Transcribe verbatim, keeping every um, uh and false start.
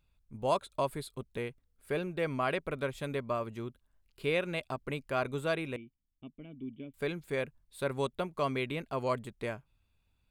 Box office ਉੱਤੇ film ਦੇ ਮਾੜੇ ਪ੍ਰਦਰਸ਼ਨ ਦੇ ਬਾਵਜੂਦ, ਖੇਰ ਨੇ ਆਪਣੀ ਕਾਰਗੁਜ਼ਾਰੀ ਲਈ ਆਪਣਾ ਦੂਜਾ ਫਿਲਮਫੇਅਰ ਸਰਵੋਤਮ ਕਾਮੇਡੀਅਨ ਅਵਾਰਡ ਜਿੱਤਿਆ।